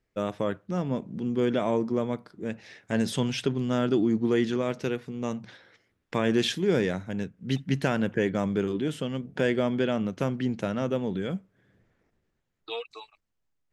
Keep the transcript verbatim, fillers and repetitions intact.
daha farklı ama bunu böyle algılamak ve hani sonuçta bunlar da uygulayıcılar tarafından paylaşılıyor ya, hani bir, bir tane peygamber oluyor, sonra peygamberi anlatan bin tane adam oluyor. Doğru doğru.